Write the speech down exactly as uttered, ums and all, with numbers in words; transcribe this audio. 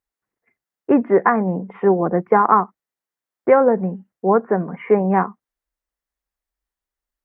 一直爱你是我的骄傲，丢了你我怎么炫耀？